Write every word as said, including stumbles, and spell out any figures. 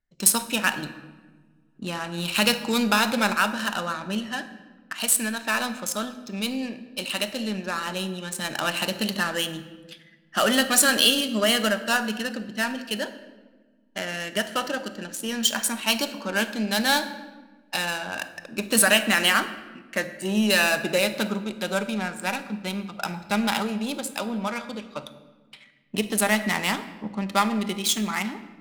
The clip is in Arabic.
تصفّي عقلي، يعني حاجة تكون بعد ما ألعبها أو أعملها، أحس إن أنا فعلًا فصلت من الحاجات اللي مزعّلاني مثلًا أو الحاجات اللي تاعباني. هاقول لك مثلًا إيه هواية جرّبتها قبل كده كانت بتعمل كده. آآ جات فترة كنت نفسيًا مش أحسن حاجة، فقررت إن أنا آآ جِبت زرعة نعناع. كانت دي آه، بدايات تجربي تجاربي مع الزرع، كنت دايمًا بابقى مهتمة أوي بيه، بس أول مرّة آخُد الخطوة. جِبت زرعة نعناع وكنت باعمل meditation معاها.